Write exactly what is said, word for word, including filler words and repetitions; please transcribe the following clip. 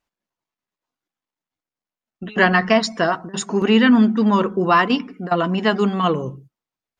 Durant aquesta descobriren un tumor ovàric de la mida d'un meló.